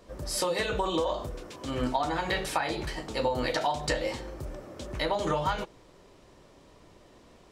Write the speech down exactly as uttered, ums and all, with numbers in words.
সোহেল বলল one hundred five এবং এটা অক্টালে, এবং রোহান